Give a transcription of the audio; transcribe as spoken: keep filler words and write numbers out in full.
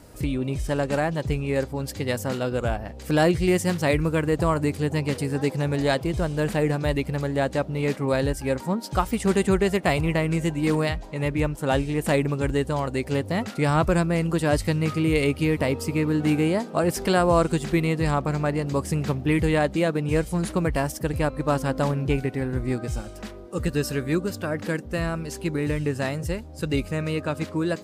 Unique सा लग रहा है, नथिंग ईयरफोन्स के जैसा लग रहा है। फिलहाल के लिए इसे हम साइड में कर देते हैं और देख लेते हैं क्या चीजें देखने मिल जाती है। तो अंदर साइड हमें देखने मिल जाते हैं अपने ये ट्रू वायरलेस ईयरफोन्स, काफी छोटे छोटे से टाइनी टाइनी से दिए हुए हैं। इन्हें भी हम फिलहाल के लिए साइड में कर देते हैं और देख लेते हैं। तो यहाँ पर हमें इनको चार्ज करने के लिए एक ही टाइप सी केबल दी गई है और इसके अलावा और कुछ भी नहीं। तो यहाँ पर हमारी अनबॉक्सिंग कंप्लीट हो जाती है। अब इन ईयरफोन्स को मैं टेस्ट करके आपके पास आता हूँ इनके एक डिटेल रिव्यू के साथ। ओके okay, तो इस रिव्यू को स्टार्ट करते हैं हम इसकी बिल्ड एंड डिजाइन से। सो so, देखने में ये काफी कूल लगता